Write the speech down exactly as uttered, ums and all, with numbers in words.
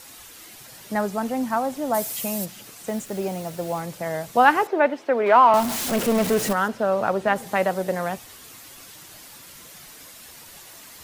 And I was wondering, how has your life changed since the beginning of the war on terror? Well, I had to register with y'all when I came in through Toronto. I was asked if I'd ever been arrested.